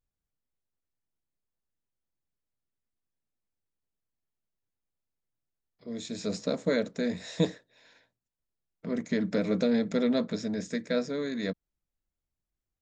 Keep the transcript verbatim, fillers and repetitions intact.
Uy, eso está fuerte. Porque el perro también, pero no, pues en este caso iría.